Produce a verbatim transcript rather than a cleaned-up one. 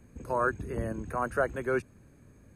part in contract negotiations.